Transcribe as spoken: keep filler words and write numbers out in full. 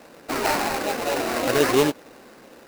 ada zoom